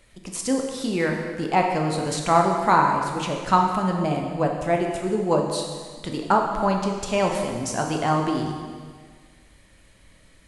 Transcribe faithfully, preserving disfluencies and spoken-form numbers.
He could still hear the echoes of the startled cries which had come from the men who had threaded through the woods to the up-pointed tail fins of the L B.